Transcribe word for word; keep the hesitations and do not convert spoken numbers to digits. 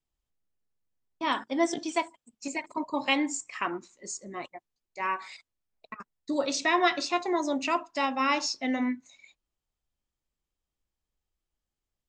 Ja, immer so dieser, dieser Konkurrenzkampf ist immer irgendwie da. Du, ich war mal, ich hatte mal so einen Job, da war ich in einem,